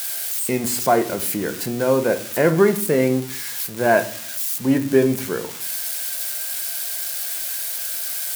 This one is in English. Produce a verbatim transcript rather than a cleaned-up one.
in spite of fear. To know that everything that we've been through